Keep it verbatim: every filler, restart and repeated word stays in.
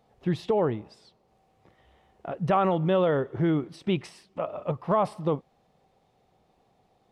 through stories. Uh, Donald Miller, who speaks uh, across the